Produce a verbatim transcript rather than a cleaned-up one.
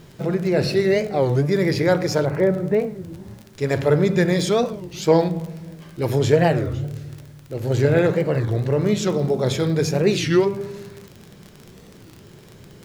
La política llegue a donde tiene que llegar, que es a la gente. Quienes permiten eso son los funcionarios. Los funcionarios que con el compromiso, con vocación de servicio,